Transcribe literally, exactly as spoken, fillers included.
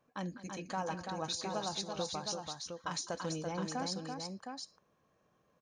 en criticar l'actuació de les tropes estatunidenques